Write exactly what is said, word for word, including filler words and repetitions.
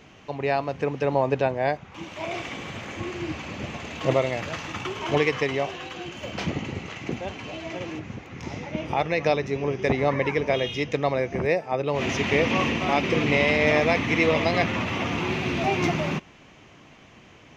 முடியாமல் திரும்ப திரும்ப வந்துட்டாங்க. பாருங்கள், உங்களுக்கே தெரியும் அருணை காலேஜ் உங்களுக்கு தெரியும், மெடிக்கல் காலேஜ் திருவண்ணாமலை இருக்குது. அதில் ஒரு விசிட்டு பார்த்து நேராக கிரிவலம் தாங்க.